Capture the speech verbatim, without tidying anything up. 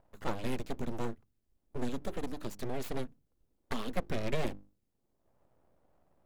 കൊള്ളയടിക്കപ്പെടുമ്പോൾ വെളുപ്പ് കിടന്ന കസ്റ്റമേഴ്സിന് ആകെ പേടിയായി.